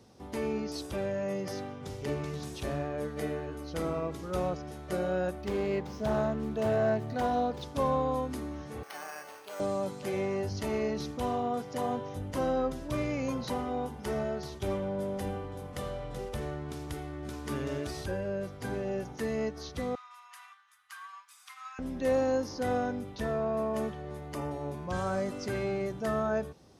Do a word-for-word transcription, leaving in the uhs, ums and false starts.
His space, his chariots of wrath, the deep thunder clouds form, and dark is his path on the wings of the storm. This earth with its story of wonders untold, Almighty thy